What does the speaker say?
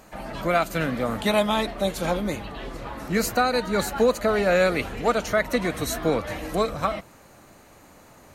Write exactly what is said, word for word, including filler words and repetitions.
Good afternoon, John. G'day, mate. Thanks for having me. You started your sports career early. What attracted you to sport? What, how